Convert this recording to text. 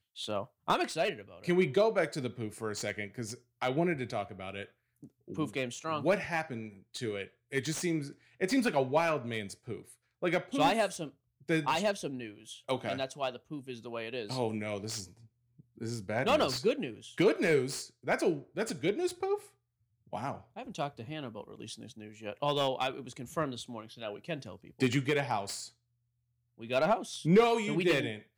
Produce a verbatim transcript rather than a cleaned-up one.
So I'm excited about it. Can we go back to the Poof for a second? Because I wanted to talk about it. Poof game strong. What happened to it? It just seems it seems like a wild man's Poof. Like a Poof. So I have some the, I have some news. Okay. And that's why the Poof is the way it is. Oh no, this is this is bad no, news. No, no, good news. Good news. That's a that's a good news Poof? Wow. I haven't talked to Hannah about releasing this news yet. Although I, it was confirmed this morning, so now we can tell people. Did you get a house? We got a house. No, you didn't. didn't.